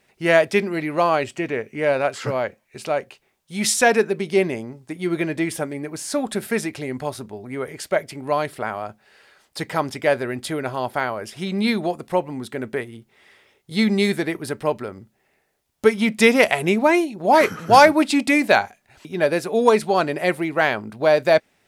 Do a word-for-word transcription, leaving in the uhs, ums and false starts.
Yeah, it didn't really rise, did it? Yeah, that's right. It's like you said at the beginning that you were going to do something that was sort of physically impossible. You were expecting rye flour to come together in two and a half hours. He knew what the problem was going to be. You knew that it was a problem, but you did it anyway? Why, why would you do that? You know, there's always one in every round where they're